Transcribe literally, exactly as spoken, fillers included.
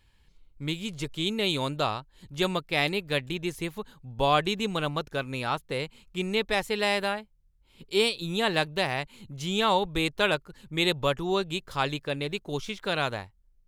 मिगी जकीन नेईं औंदा जे मैकेनिक गड्डी दी सिर्फ बाडी दी मरम्मत करने आस्तै किन्ने पैसे लै दा ऐ! एह् इ'यां लगदा ऐ जि'यां ओह् बेधड़क मेरे बटुए गी खाल्ली करने दी कोशश करा दा ऐ!